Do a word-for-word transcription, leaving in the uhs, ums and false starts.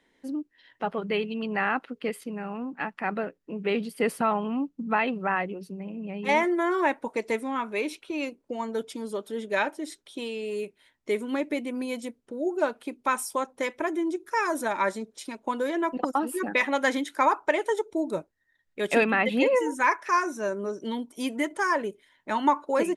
para poder eliminar, porque senão acaba, em vez de ser só um, vai vários, né? E É, aí, não, é porque teve uma vez que, quando eu tinha os outros gatos, que teve uma epidemia de pulga que passou até para dentro de casa. A gente tinha, quando eu ia na cozinha, a nossa, perna da gente ficava preta de pulga. Eu eu tive que imagino, detetizar a casa. no- não- e detalhe, é uma coisa